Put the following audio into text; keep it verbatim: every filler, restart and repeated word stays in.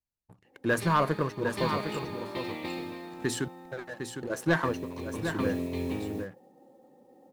الاسلحه على فكره مش مرخصه، على فكره مش مرخصه في السودان، في السودان الاسلحه مش مرخصه، الاسلحه في السودان.